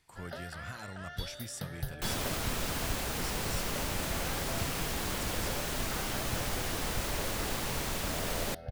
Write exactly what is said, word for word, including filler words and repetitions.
hogy ez a háromnapos visszavételi